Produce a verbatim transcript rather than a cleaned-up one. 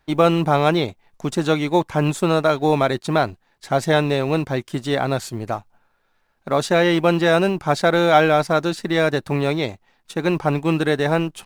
이번 방안이 구체적이고 단순하다고 말했지만 자세한 내용은 밝히지 않았습니다. 러시아의 이번 제안은 바샤르 알 아사드 시리아 대통령이 최근 반군들에 대한